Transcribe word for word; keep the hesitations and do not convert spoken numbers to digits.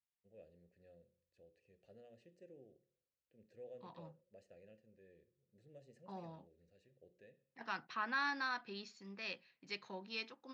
한 거야? 아니면 그냥 저 어떻게 바나나가 실제로 좀 어, 들어가니까 어, 맛이 나긴 할 텐데 무슨 맛인지 상상이 안 어. 가거든 사실. 어때? 약간 바나나 베이스인데 이제 거기에 조금